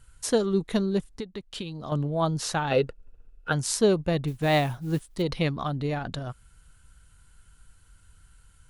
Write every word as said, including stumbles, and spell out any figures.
Sir Lucan lifted the king on one side, and Sir Bedivere lifted him on the other.